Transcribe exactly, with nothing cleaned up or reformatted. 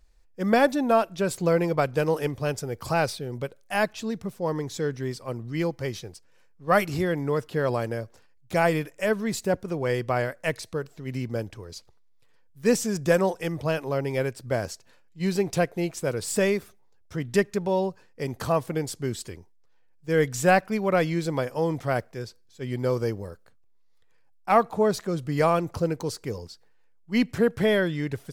Imagine not just learning about dental implants in a classroom, but actually performing surgeries on real patients right here in North Carolina, guided every step of the way by our expert three D mentors. This is dental implant learning at its best, using techniques that are safe, predictable, and confidence boosting. They're exactly what I use in my own practice, so you know they work. Our course goes beyond clinical skills. We prepare you to